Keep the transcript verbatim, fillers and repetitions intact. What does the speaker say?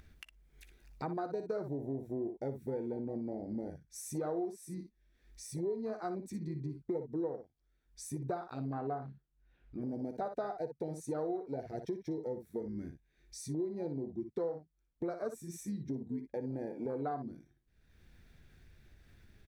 Amadede vovovo eve le nɔnɔme siawo si siwo nye aŋutiɖiɖi kple blɔ si da ama la. Nɔnɔmetata etɔ̃ siawo le hatsotso eve me siwo nye nogotɔ kple esi si dzogoe ene le la me.